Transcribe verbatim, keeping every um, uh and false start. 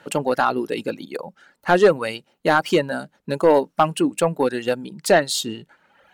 中国大陆的一个理由。他认为鸦片呢能够帮助中国的人民暂时